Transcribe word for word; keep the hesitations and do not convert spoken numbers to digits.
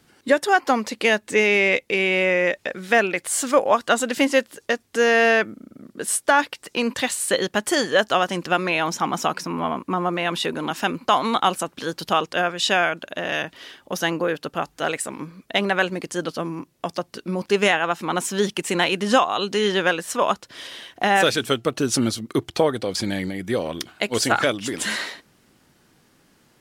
Jag tror att de tycker att det är väldigt svårt. Alltså det finns ett, ett eh, starkt intresse i partiet av att inte vara med om samma sak som man, man var med om tjugohundrafemton. Alltså att bli totalt överkörd eh, och sen gå ut och prata, liksom, ägna väldigt mycket tid åt, åt att motivera varför man har svikit sina ideal. Det är ju väldigt svårt. Eh, Särskilt för ett parti som är så upptaget av sina egna ideal exakt. Och sin självbild.